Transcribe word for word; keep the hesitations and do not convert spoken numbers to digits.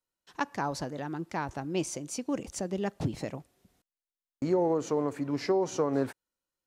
a causa della mancata messa in sicurezza dell'acquifero. Io sono fiducioso nel